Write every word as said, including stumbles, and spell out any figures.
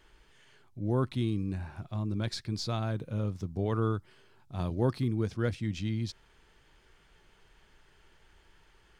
working on the Mexican side of the border, uh, working with refugees.